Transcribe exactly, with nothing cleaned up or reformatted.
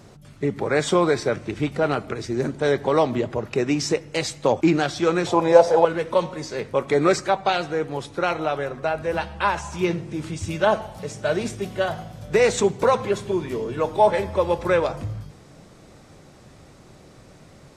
Y por eso desertifican al presidente de Colombia, porque dice esto. Y Naciones Unidas se vuelve cómplice, porque no es capaz de mostrar la verdad de la acientificidad estadística de su propio estudio, y lo cogen como prueba.